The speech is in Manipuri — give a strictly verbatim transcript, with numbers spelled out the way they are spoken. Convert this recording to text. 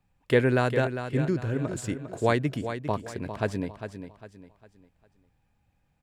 ꯀꯦꯔꯂꯥꯗ ꯍꯤꯟꯗꯨ ꯙꯔꯃ ꯑꯁꯤ ꯈ꯭ꯋꯥꯏꯗꯒꯤ ꯄꯥꯛ ꯁꯟꯅ ꯊꯥꯖꯅꯩ꯫